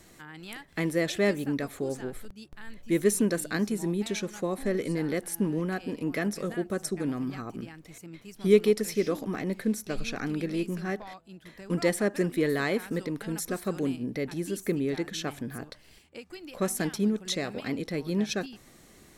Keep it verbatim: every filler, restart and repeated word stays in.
Ein sehr schwerwiegender Vorwurf. Wir wissen, dass antisemitische Vorfälle in den letzten Monaten in ganz Europa zugenommen haben. Hier geht es jedoch um eine künstlerische Angelegenheit und deshalb sind wir live mit dem Künstler verbunden, der dieses Gemälde geschaffen hat. Costantino Cervo, ein italienischer